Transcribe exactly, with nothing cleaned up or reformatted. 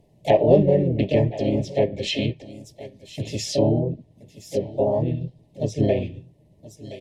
Catelyn began to inspect the sheep, and he saw that one was lame.